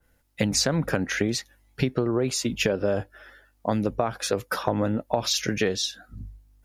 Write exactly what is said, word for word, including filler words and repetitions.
In some countries, people race each other on the backs of common ostriches.